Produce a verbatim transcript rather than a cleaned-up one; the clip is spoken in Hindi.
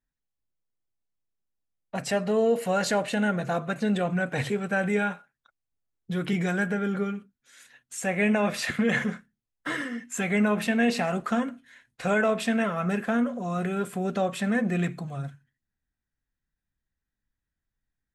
अच्छा, तो फर्स्ट ऑप्शन है अमिताभ बच्चन, जो आपने पहले ही बता दिया, जो कि गलत है बिल्कुल। सेकंड ऑप्शन है सेकंड ऑप्शन है शाहरुख खान। थर्ड ऑप्शन है आमिर खान और फोर्थ ऑप्शन है दिलीप कुमार।